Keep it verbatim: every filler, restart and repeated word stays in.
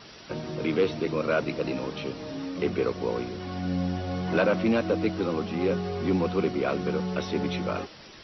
Riveste con radica di noce e vero cuoio la raffinata tecnologia di un motore bialbero a sedici valve.